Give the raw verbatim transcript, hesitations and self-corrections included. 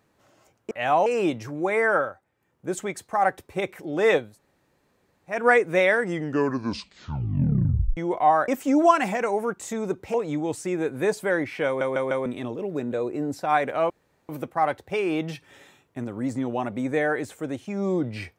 Age, where this week's product pick lives. Head right there. You can go to this You are, if you want to head over to the page, you will see that this very show in a little window inside of the product page. And the reason you'll want to be there is for the huge